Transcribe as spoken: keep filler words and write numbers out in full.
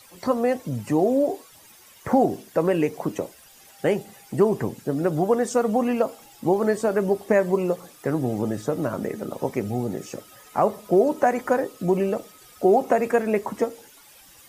प्रथमे जोठू तमे लिखुच नहीं जोठू भुवनेश्वर बुलिल भुवनेश्वर रे बुक फेयर बुलिल तेणु भुवनेश्वर ना देदेल ओके भुवनेश्वर आउ को तारिख रे बुलिल को तारिख रे लिखुच